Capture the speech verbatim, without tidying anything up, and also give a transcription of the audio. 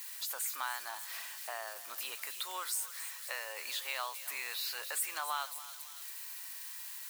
Esta semana, uh, no dia catorze, uh, Israel ter assinalado